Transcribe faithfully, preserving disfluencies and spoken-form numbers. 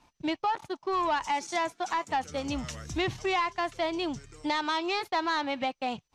Me ko school wa ehye so akasenim. Me free akasenim na manwe sama me beken.